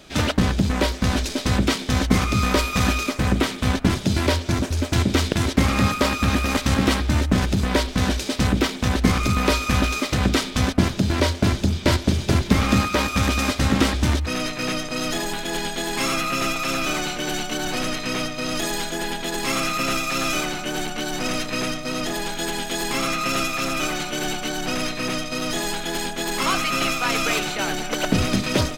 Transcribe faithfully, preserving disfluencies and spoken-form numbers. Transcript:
Positive vibration.